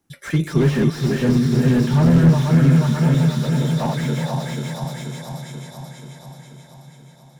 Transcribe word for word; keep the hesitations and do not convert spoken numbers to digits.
Pre-collision in autonomous